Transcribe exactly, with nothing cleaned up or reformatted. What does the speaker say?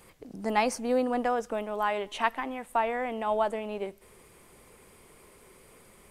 The nice viewing window is going to allow you to check on your fire and know whether you need to